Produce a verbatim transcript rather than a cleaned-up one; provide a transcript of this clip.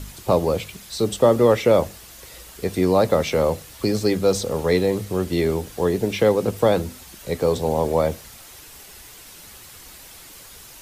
published, subscribe to our show. If you like our show, please leave us a rating, review, or even share with a friend. It goes a long way.